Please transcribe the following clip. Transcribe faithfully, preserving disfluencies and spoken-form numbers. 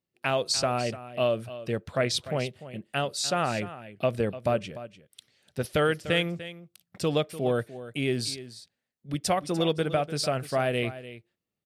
outside of their price point and outside of their budget. The third thing to look for is, we talked a little bit about this on Friday,